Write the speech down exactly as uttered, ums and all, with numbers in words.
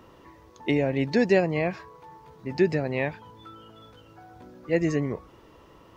Et euh, les deux dernières, les deux dernières, il y a des animaux.